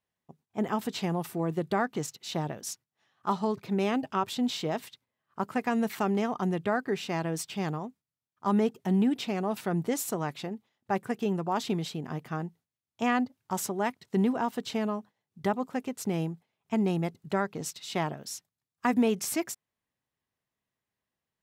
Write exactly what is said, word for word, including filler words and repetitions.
an alpha channel for the darkest shadows. I'll hold Command-Option-Shift. I'll click on the thumbnail on the Darker Shadows channel. I'll make a new channel from this selection by clicking the washing machine icon, and I'll select the new alpha channel, double-click its name, and name it Darkest Shadows. I've made six